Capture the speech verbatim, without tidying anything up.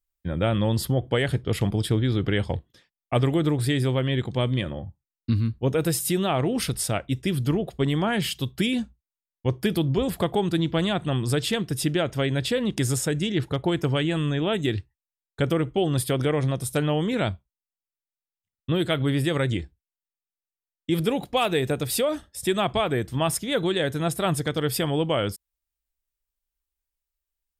да, но он смог поехать, потому что он получил визу и приехал. А другой друг съездил в Америку по обмену. Угу. Вот эта стена рушится, и ты вдруг понимаешь, что ты... Вот ты тут был в каком-то непонятном... Зачем-то тебя, твои начальники, засадили в какой-то военный лагерь, который полностью отгорожен от остального мира. Ну и как бы везде враги. И вдруг падает это все, стена падает. В Москве гуляют иностранцы, которые всем улыбаются.